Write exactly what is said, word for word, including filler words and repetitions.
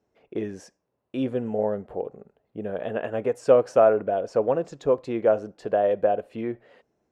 is even more important, you know, and, and I get so excited about it. So I wanted to talk to you guys today about a few